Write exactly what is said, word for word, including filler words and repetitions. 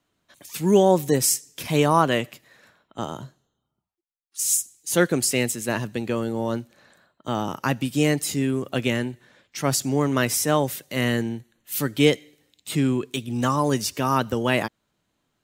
through all this chaotic uh, circumstances that have been going on, uh, I began to, again, trust more in myself and forget to acknowledge God the way I